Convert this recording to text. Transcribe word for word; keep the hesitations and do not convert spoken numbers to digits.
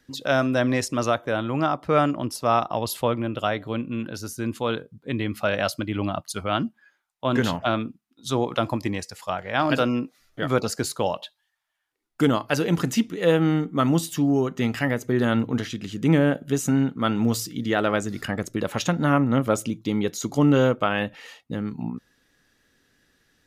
Und, ähm, beim nächsten Mal sagt er dann Lunge abhören und zwar aus folgenden drei Gründen ist es sinnvoll, in dem Fall erstmal die Lunge abzuhören. Und genau. ähm, so, dann kommt die nächste Frage, ja, und also, dann ja. wird das gescored. Genau, also im Prinzip, ähm, man muss zu den Krankheitsbildern unterschiedliche Dinge wissen. Man muss idealerweise die Krankheitsbilder verstanden haben. Ne? Was liegt dem jetzt zugrunde bei einem